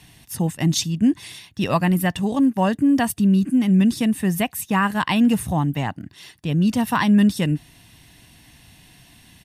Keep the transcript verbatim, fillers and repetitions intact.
Hof entschieden. Die Organisatoren wollten, dass die Mieten in München für sechs Jahre eingefroren werden. Der Mieterverein München